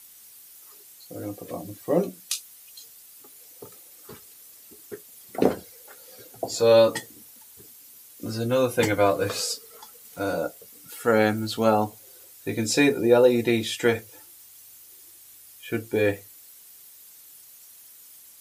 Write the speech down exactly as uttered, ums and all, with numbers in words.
So I'm going to put that on the front. So there's another thing about this uh, frame as well. So you can see that the L E D strip should be